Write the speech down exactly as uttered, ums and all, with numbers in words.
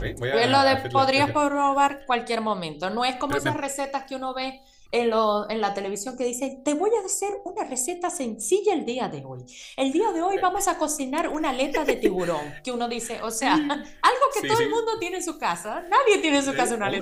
Voy a pues lo de podrías la... probar cualquier momento. No es como Pero esas me... recetas que uno ve en, lo, en la televisión que dicen, te voy a hacer una receta sencilla el día de hoy. El día de hoy vamos a cocinar una aleta de tiburón. Que uno dice, o sea, algo que sí, todo sí. el mundo tiene en su casa. Nadie tiene en su sí. casa una aleta.